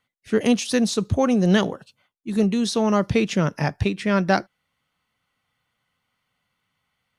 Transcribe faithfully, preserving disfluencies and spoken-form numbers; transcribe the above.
If you're interested in supporting the network, you can do so on our Patreon at patreon dot com.